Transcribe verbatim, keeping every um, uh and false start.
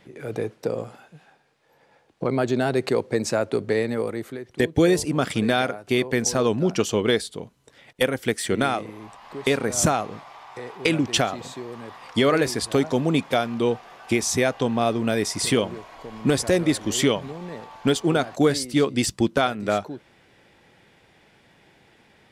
Te puedes imaginar que he pensado mucho sobre esto. He reflexionado, he rezado, he luchado. Y ahora les estoy comunicando que se ha tomado una decisión. No está en discusión. No es una questio disputanda.